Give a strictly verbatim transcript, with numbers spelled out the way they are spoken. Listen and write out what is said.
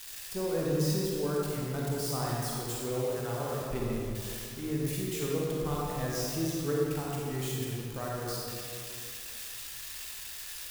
Still, it is his work in mental science which will, in our opinion, be in the future looked upon as his great contribution to the progress